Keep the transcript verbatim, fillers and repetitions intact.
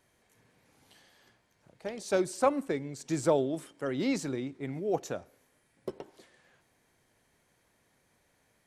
Okay, so some things dissolve very easily in water.